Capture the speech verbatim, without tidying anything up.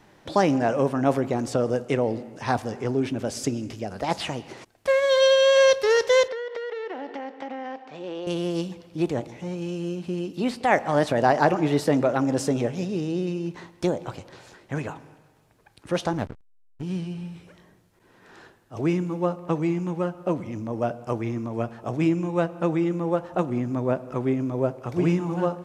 playing that over and over again so that it'll have the illusion of us singing together. That's right. Hey, you do it. Hey, you start. Oh, that's right. I, I don't usually sing, but I'm going to sing here. Hey, do it. Okay, here we go. First time ever. A wee ma wa, a wee ma wa, a wee ma wa, a wee ma wa, a wee ma wa, a wee ma wa, a wee ma wa, a wee ma wa, a wee ma wa.